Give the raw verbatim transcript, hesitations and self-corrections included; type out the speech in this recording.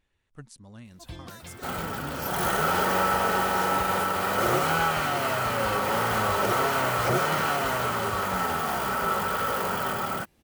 Prince Milan's heart.